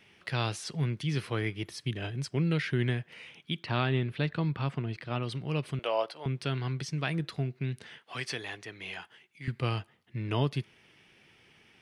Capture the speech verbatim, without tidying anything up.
Und diese Folge geht es wieder ins wunderschöne Italien. Vielleicht kommen ein paar von euch gerade aus dem Urlaub von dort und ähm, haben ein bisschen Wein getrunken. Heute lernt ihr mehr über Norditalien.